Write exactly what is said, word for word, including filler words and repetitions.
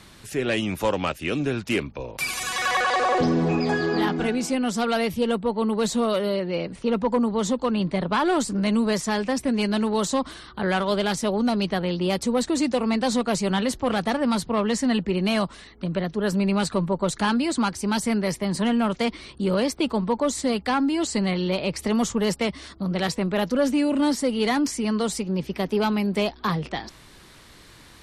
La información del tiempo. La previsión nos habla de cielo poco nuboso, de cielo poco nuboso con intervalos de nubes altas tendiendo a nuboso a lo largo de la segunda mitad del día. Chubascos y tormentas ocasionales por la tarde, más probables en el Pirineo. Temperaturas mínimas con pocos cambios, máximas en descenso en el norte y oeste y con pocos eh, cambios en el extremo sureste, donde las temperaturas diurnas seguirán siendo significativamente altas.